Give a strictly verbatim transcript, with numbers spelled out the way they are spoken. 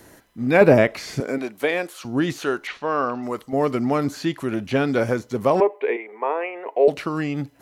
NetX, an advanced research firm with more than one secret agenda, has developed a mind-altering